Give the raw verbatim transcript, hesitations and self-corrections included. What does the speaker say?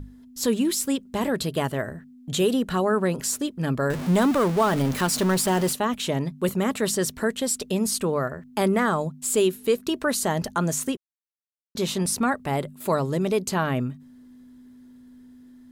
so you sleep better together. J D Power ranks Sleep Number number one in customer satisfaction with mattresses purchased in-store. And now, save fifty percent on the Sleep Edition smart bed for a limited time.